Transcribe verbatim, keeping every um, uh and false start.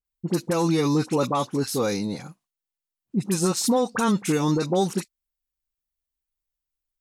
to tell you a little about Lithuania. It is a small country on the Baltic